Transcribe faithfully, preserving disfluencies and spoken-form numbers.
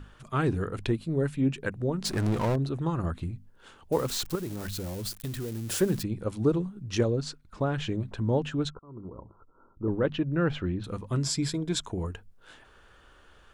either of taking refuge at once in the arms of monarchy, or of splitting ourselves into an infinity of little, jealous, clashing, tumultuous commonwealths, the wretched nurseries of unceasing discord,